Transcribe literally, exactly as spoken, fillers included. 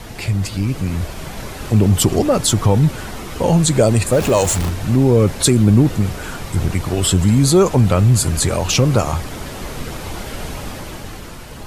kennt jeden. Und um zur Oma zu kommen, brauchen Sie gar nicht weit laufen. Nur zehn Minuten über die große Wiese und dann sind Sie auch schon da.